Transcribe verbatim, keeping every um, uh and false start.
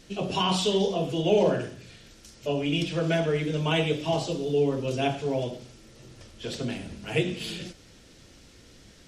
apostle of the Lord. But we need to remember, even the mighty apostle of the Lord was, after all, just a man, right?